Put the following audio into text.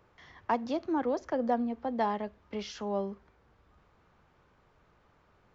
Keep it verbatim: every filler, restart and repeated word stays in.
а дед мороз когда мне подарок пришел